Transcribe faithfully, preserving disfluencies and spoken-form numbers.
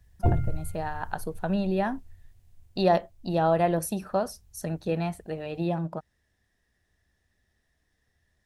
pertenece a, a su familia y, a- y ahora los hijos son quienes deberían